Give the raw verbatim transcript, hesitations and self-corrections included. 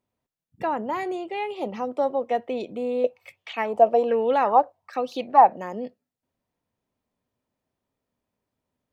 ก่อนหน้านี้ก็ยังเห็นทำตัวปกติดี ค ใครจะไปรู้ล่ะว่าเขาคิดแบบนั้น